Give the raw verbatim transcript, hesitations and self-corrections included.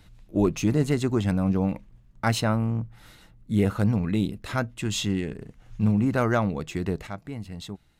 我觉得在这过程当中，阿香也很努力，他就是努力到让我觉得他变成是